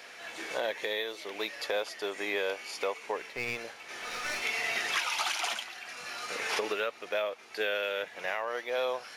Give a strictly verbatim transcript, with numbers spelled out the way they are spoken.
Okay, this is a leak test of the uh, Stealth fourteen. I filled it up about uh, an hour ago.